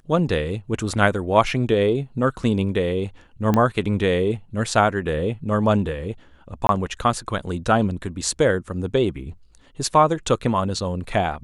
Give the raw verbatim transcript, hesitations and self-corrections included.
One day, which was neither washing day, nor cleaning day, nor marketing day, nor Saturday, nor Monday, upon which consequently Diamond could be spared from the baby, his father took him on his own cab.